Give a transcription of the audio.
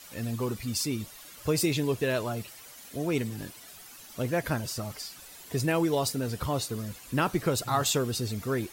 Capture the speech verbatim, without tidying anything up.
and then go to P C. PlayStation looked at it like, well, wait a minute. Like, that kind of sucks. Because now we lost them as a customer. Not because our service isn't great.